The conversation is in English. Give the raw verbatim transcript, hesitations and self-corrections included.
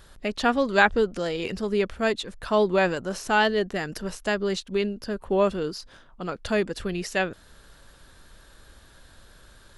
They travelled rapidly until the approach of cold weather decided them to establish winter quarters on October twenty-seventh.